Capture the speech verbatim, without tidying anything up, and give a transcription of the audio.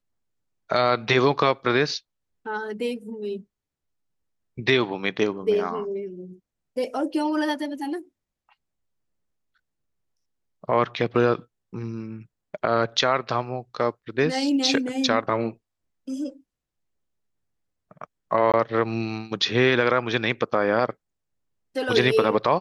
अ, देवों का प्रदेश। हाँ, देवभूमि। देवभूमि देवभूमि हाँ। देवभूमि हूँ। दे, और क्यों बोला जाता है बताना। और क्या प्रजा हम्म, अ, चार धामों का नहीं प्रदेश च, नहीं नहीं। चार धामों। और हम्म, मुझे लग रहा है मुझे नहीं पता यार। चलो मुझे नहीं ये पता बताओ।